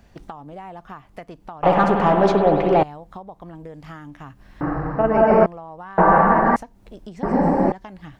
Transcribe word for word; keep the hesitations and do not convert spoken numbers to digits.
ติดต่อไม่ได้แล้วค่ะแต่ติดต่อได้ครั้งสุดท้ายเมื่อชั่วโมงที่แล้วเขาบอกกำลังเดินทางค่ะก็เลยกำลังรอว่าสักอีกสักชั่วโมงแล้วกันค่ะ